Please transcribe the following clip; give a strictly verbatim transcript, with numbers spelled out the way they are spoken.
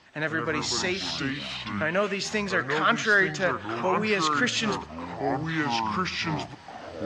and everybody's safety. safety. I know these things are know contrary things to are what we as Christians, what we as Christians